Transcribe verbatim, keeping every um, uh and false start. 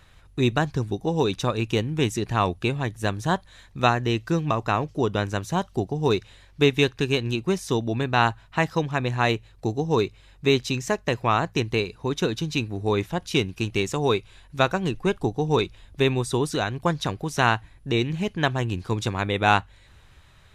Ủy ban Thường vụ Quốc hội cho ý kiến về dự thảo kế hoạch giám sát và đề cương báo cáo của đoàn giám sát của Quốc hội về việc thực hiện nghị quyết số bốn mươi ba trên hai nghìn không trăm hai mươi hai của Quốc hội về chính sách tài khóa tiền tệ hỗ trợ chương trình phục hồi phát triển kinh tế xã hội và các nghị quyết của Quốc hội về một số dự án quan trọng quốc gia đến hết năm hai nghìn không trăm hai mươi ba.